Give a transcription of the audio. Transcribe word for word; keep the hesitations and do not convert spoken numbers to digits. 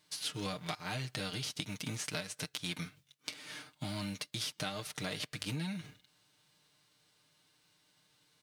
zur Wahl der richtigen Dienstleister geben. Und ich darf gleich beginnen.